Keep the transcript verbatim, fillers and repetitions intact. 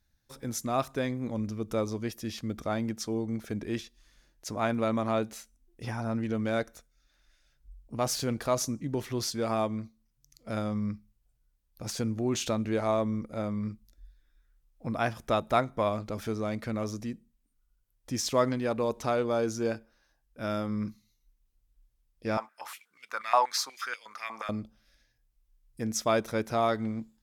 ins Nachdenken und wird da so richtig mit reingezogen, finde ich. Zum einen, weil man halt ja dann wieder merkt, was für einen krassen Überfluss wir haben, ähm, was für einen Wohlstand wir haben ähm, und einfach da dankbar dafür sein können. Also die, die strugglen ja dort teilweise ähm, ja, auf, mit der Nahrungssuche und haben dann in zwei, drei Tagen